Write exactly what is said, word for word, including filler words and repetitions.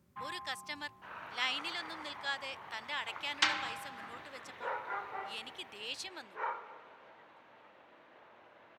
ഒരു കസ്റ്റമർ ലൈനിലൊന്നും നിൽക്കാതെ തന്റെ അടയ്ക്കാനുള്ള പൈസ മുന്നോട്ട് വെച്ചപ്പോൾ എനിക്ക് ദേഷ്യം വന്നു.